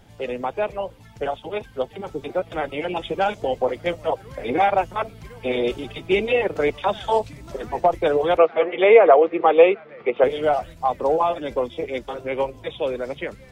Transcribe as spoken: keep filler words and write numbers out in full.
en el materno, pero a su vez los temas que se tratan a nivel nacional, como por ejemplo el Garrahan, eh, y que tiene rechazo eh, por parte del gobierno de Milei a la última ley que se había aprobado en el, Conce- en el Congreso de la Nación.